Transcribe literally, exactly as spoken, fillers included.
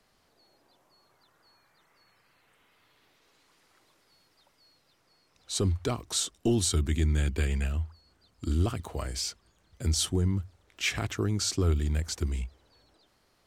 Some ducks also begin their day now, likewise, and swim chattering slowly next to me.